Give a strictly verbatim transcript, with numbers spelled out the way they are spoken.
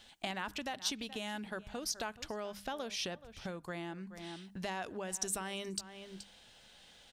And after that, she began her postdoctoral fellowship program that was designed